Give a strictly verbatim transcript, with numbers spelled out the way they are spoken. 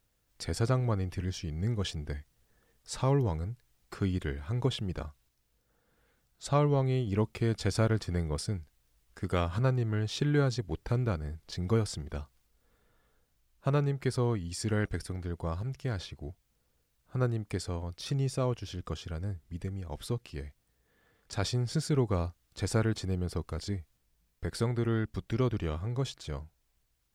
제사장만이 들을 수 있는 것인데 사울 왕은 그 일을 한 것입니다. 사울 왕이 이렇게 제사를 지낸 것은 그가 하나님을 신뢰하지 못한다는 증거였습니다. 하나님께서 이스라엘 백성들과 함께 하시고 하나님께서 친히 싸워주실 것이라는 믿음이 없었기에 자신 스스로가 제사를 지내면서까지 백성들을 붙들어두려 한 것이죠.